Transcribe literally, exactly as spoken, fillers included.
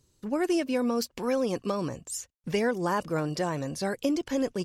Worthy of your most brilliant moments. Their lab-grown diamonds are independently